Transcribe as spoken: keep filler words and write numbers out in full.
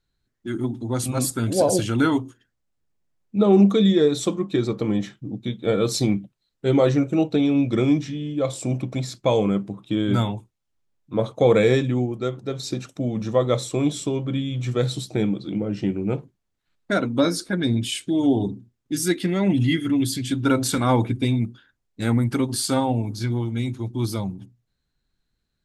Eu, eu, eu gosto Hum, bastante. Você você Uau. já leu? Não, nunca li. É sobre o que exatamente? O que, é, assim, eu imagino que não tenha um grande assunto principal, né? Porque Não. Marco Aurélio deve, deve ser, tipo, divagações sobre diversos temas, eu imagino, né? Cara, basicamente, tipo, isso aqui não é um livro no sentido tradicional, que tem é, uma introdução, desenvolvimento, conclusão.